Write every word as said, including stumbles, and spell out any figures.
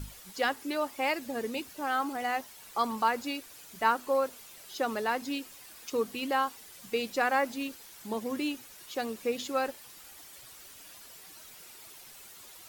ज्यांतल्यो हेर धर्मीक थळां म्हळ्यार अंबाजी, डाकोर, शमलाजी, छोटीला, बेचाराजी, महुडी, शंखेश्वर,